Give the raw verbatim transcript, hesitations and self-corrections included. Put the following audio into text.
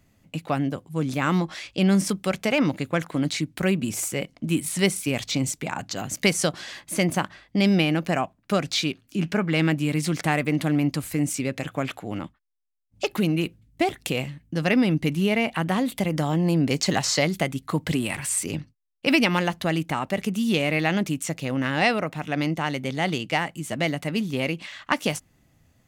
e quando vogliamo e non sopporteremo che qualcuno ci proibisse di svestirci in spiaggia, spesso senza nemmeno però porci il problema di risultare eventualmente offensive per qualcuno. E quindi perché dovremmo impedire ad altre donne invece la scelta di coprirsi? E vediamo all'attualità, perché di ieri è la notizia che una europarlamentare della Lega, Isabella Taviglieri, ha chiesto